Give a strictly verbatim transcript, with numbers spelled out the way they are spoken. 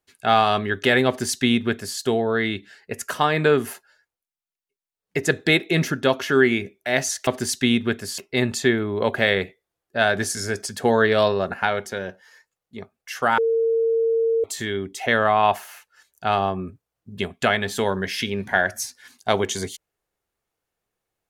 Um, you're getting up to speed with the story. It's kind of, it's a bit introductory-esque, up to speed with this into, okay, uh, this is a tutorial on how to, you know, trap, to tear off, um, you know, dinosaur machine parts, uh, which is a